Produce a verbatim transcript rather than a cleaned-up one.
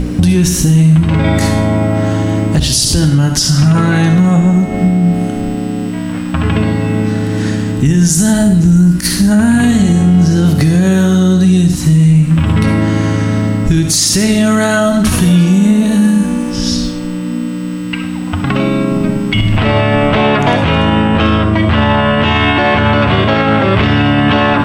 Do you think I should spend my time on? Is that the kind of girl, do you think, who'd stay around for years?